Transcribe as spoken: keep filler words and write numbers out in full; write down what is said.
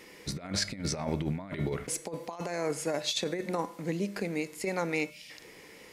Gozdarskem zavodu Maribor. Spopadajo z še vedno velikimi cenami